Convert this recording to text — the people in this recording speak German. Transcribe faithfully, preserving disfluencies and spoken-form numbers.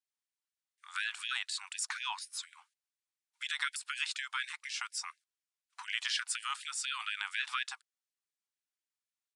Weltweit das Chaos zu. Wieder gab es Berichte über ein Heckenschützen, politische Zerwürfnisse und eine weltweite